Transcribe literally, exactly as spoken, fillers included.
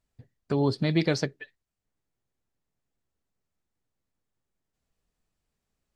तो उसमें भी कर सकते हैं।